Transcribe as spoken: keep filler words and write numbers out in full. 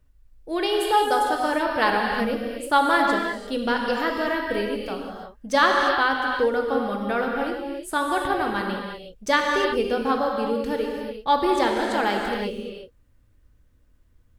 ଉଣେଇଶ ଦଶକର ପ୍ରାରମ୍ଭରେ ସମାଜ କିମ୍ବା ଏହାଦ୍ୱାରା ପ୍ରେରିତ ଜାତ୍ ପାତ୍ ତୋଡ଼କ ମଣ୍ଡଳ ଭଳି ସଂଗଠନମାନେ ଜାତି ଭେଦଭାବ ବିରୁଦ୍ଧରେ ଅଭିଯାନ ଚଳାଇଥିଲେ ।